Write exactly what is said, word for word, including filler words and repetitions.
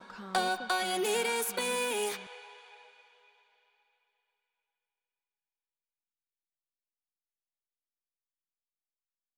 All you need is me.